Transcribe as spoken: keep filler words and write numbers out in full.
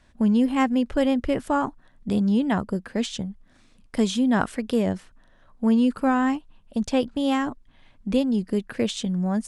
When you have me put in pitfall, then you not good Christian, 'cause you not forgive. When you cry and take me out, then you good Christian once